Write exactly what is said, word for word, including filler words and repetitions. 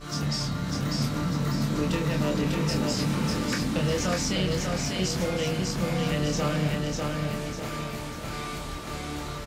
We do have our differences, but as I said, as I said this morning, this morning, and as I, and as I.